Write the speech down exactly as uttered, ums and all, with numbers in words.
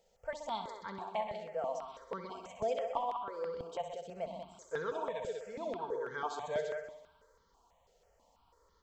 percent on your energy bills. We're going to explain it all for you in just a few minutes. Another way to feel warm in your house is actually